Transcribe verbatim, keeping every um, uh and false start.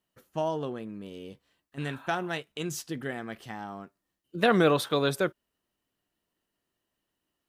following me, and then found my Instagram account. They're middle schoolers. They're